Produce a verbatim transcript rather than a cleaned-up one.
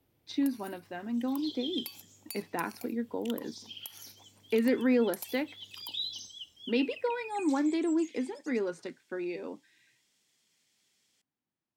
Choose one of them and go on a date, if that's what your goal is. Is it realistic? Maybe going on one date a week isn't realistic for you.